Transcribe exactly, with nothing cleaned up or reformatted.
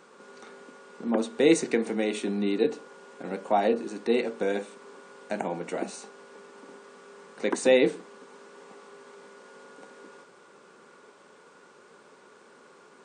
The most basic information needed and required is a date of birth and home address. Click Save.